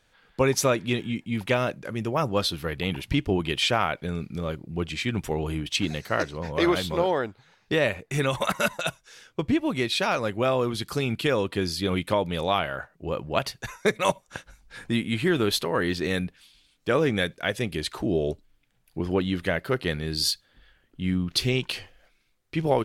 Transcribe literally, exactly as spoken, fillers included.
But it's like, you know, you, you've got, I mean, the Wild West was very dangerous. People would get shot, and they're like, what'd you shoot him for? Well, he was cheating at cards. Well, he was I snoring. Yeah, you know. But people get shot, like, well, it was a clean kill because, you know, he called me a liar. What? What? You know, you, you hear those stories. And the other thing that I think is cool with what you've got cooking is you take, people always